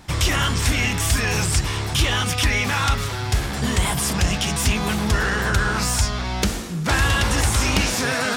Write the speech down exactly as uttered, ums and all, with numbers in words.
Can't fix this, can't clean up. Let's make it even worse. Bad decision.